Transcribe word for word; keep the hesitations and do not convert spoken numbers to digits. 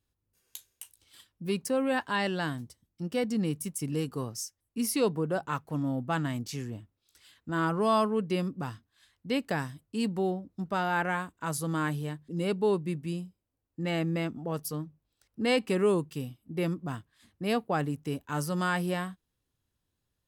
Victoria Island, nke dị n'etiti Lagos, isi obodo akụnụba Naịjirịa, na-arụ ọrụ dị mkpa dịka ịbụ mpaghara azụmahịa na ebe obibi na-eme mkpọtụ, na-ekere òkè dị mkpa n'ịkwalite azụmahịa